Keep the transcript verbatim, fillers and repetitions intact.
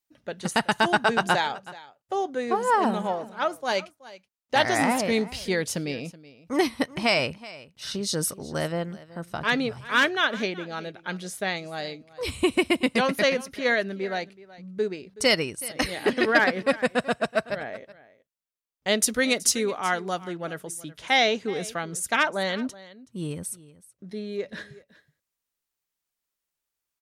but just full boobs out. Full boobs wow. in the holes. I was like, that doesn't right. scream pure to me. hey, hey, she's just living her fucking I mean, life. I'm not hating on it. I'm just saying, like, don't say it's pure and then be like, booby. Titties. Yeah, right. Right. And to bring it to our lovely, wonderful C K, who is from Scotland. Yes. The